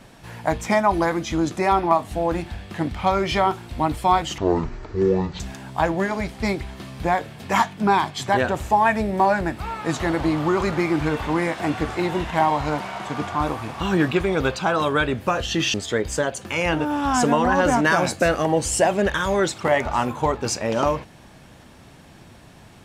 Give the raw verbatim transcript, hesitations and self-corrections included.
At ten eleven, she was down one forty, composure, won five straight points. I really think that that match, that yeah. defining moment is going to be really big in her career and could even power her to the title here. Oh, you're giving her the title already, but she's straight sets, and ah, Simona has now that. spent almost seven hours, Craig, on court this A O.